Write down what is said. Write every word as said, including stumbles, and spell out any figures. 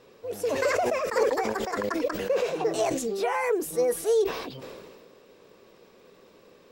It's germs, Sissy.